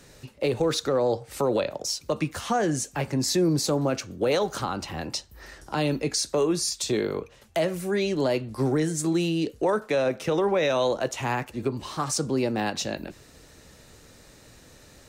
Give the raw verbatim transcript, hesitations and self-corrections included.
a horse girl for whales. But because I consume so much whale content, I am exposed to every like grizzly orca killer whale attack you can possibly imagine.